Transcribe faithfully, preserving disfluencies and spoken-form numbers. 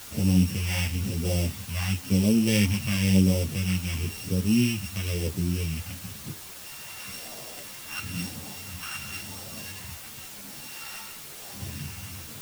ومن تبعه هداه وعجل الله تعالى فرجه السرير حلوة